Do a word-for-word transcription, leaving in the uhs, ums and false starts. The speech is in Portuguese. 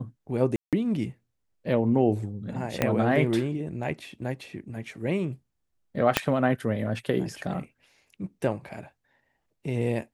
O Elden Ring? É o novo, né? Ah, é Chama o Elden Night. Ring, Night, Night, Night Rain? Eu acho que é uma Night Rain, eu acho que é isso, Night cara. Rain. Então, cara, é,